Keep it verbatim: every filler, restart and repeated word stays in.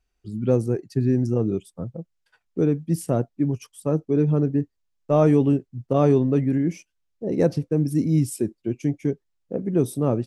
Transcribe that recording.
Biz biraz da içeceğimizi alıyoruz kanka. Böyle bir saat, bir buçuk saat böyle hani bir dağ yolu, dağ yolunda yürüyüş e, gerçekten bizi iyi hissettiriyor. Çünkü ya biliyorsun abi